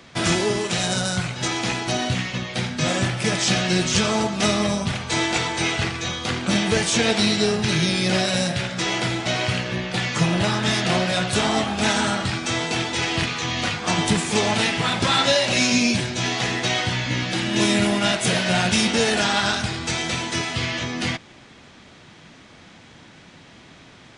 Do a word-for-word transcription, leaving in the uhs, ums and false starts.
Il giorno invece di dormire con la memoria attorno a un tuffo nei papaveri in una terra libera.